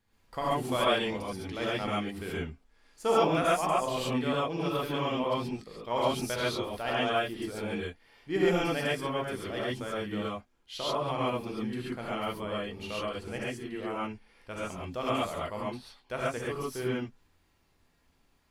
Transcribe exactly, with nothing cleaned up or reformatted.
Kung Fu Fighting aus dem gleichnamigen Film. So, und das war's auch schon wieder. Unser Firmenrauschen-Special auf Dynamite-Ende. Wir hören uns nächste Woche zur gleichen Zeit wieder. Schaut doch mal auf unserem YouTube-Kanal vorbei und schaut euch das nächste Video an, das am Donnerstag kommt. Das ist der Kurzfilm.